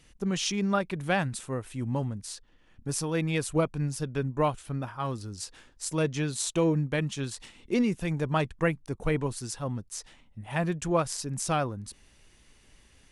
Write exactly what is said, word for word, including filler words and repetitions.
The machine-like advanced for a few moments. Miscellaneous weapons had been brought from the houses, sledges, stone benches, anything that might break the Quabos' helmets, and handed to us in silence.